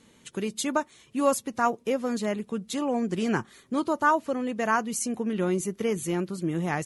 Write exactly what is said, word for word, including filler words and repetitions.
de Curitiba e o Hospital Evangélico de Londrina. No total, foram liberados cinco milhões e trezentos mil reais